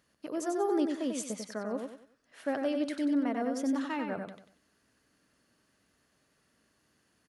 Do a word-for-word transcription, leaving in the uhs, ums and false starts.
It was a lonely place, this grove, for it lay between the meadows and the high road.